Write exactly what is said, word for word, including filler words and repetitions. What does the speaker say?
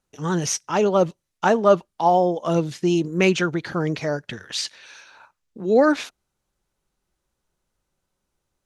honest, I love I love all of the major recurring characters. Worf